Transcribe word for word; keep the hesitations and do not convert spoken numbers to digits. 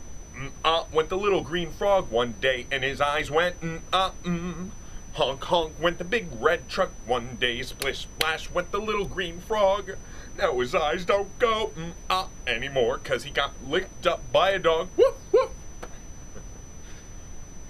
Mm-uh, went the little green frog one day, and his eyes went mm-uh, mm. Honk, honk, went the big red truck one day, splish, splash, went the little green frog. Now his eyes don't go mm-uh anymore, cause he got licked up by a dog. Woof, woof.